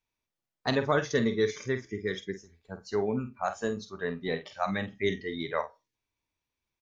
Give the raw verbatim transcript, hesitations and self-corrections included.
Eine vollständige schriftliche Spezifikation passend zu den Diagrammen fehlte jedoch.